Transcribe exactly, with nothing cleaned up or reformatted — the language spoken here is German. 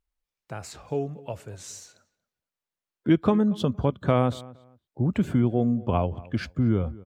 Das Homeoffice. Willkommen zum Podcast Gute Führung braucht Gespür.